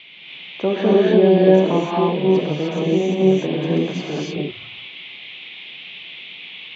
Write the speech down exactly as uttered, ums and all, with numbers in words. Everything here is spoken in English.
Social media is often its pervasiveness and its expression.